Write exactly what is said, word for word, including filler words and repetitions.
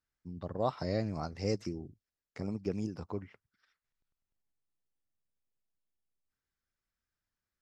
بالراحة يعني وعلى الهادي والكلام الجميل ده كله.